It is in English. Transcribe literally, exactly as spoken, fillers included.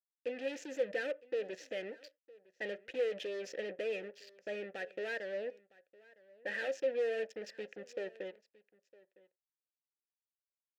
In cases of doubtful descent and of peerages in abeyance claimed by collateral, the House of Lords must be consulted.